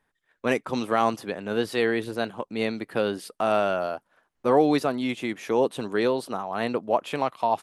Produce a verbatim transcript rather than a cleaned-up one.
when it comes round to it, another series has then hooked me in because uh they're always on YouTube Shorts and Reels now. I end up watching like half